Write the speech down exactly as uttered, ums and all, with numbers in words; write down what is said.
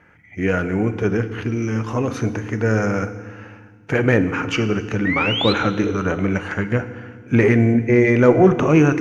يعني وأنت داخل خلاص أنت كده في أمان، ما حدش يقدر يتكلّم معاك ولا حد يقدر يعمل لك حاجة، لإن لو قُلت أي هت